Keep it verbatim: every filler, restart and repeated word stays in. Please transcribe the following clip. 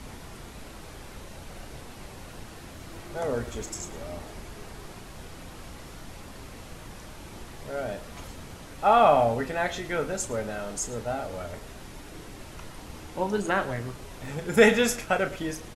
That worked just as well. Alright. Oh, we can actually go this way now instead of that way. What was that way? They just cut a piece